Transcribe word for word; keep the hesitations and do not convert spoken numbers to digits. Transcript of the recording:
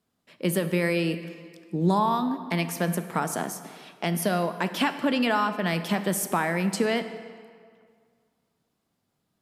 is a very long and expensive process. And so I kept putting it off and I kept aspiring to it.